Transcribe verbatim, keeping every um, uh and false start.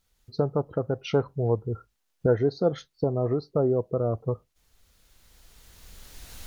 Producenta trafia trzech młodych: reżyser, scenarzysta i operator.